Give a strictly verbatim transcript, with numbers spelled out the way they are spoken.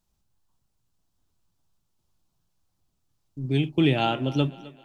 बिल्कुल यार, मतलब